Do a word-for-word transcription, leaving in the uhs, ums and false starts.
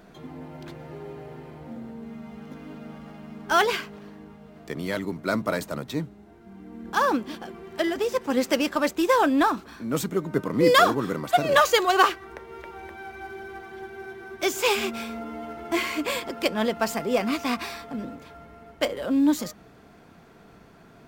Hola. ¿Tenía algún plan para esta noche? Oh, ¿lo dice por este viejo vestido o no? No se preocupe por mí, no, puedo volver más tarde. ¡No se mueva! Sé que no le pasaría nada, pero no sé...